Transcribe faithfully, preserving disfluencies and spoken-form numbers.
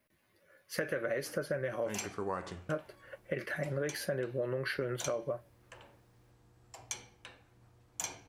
Seit er weiß, dass er eine Haustür hat, hält Heinrich seine Wohnung schön sauber.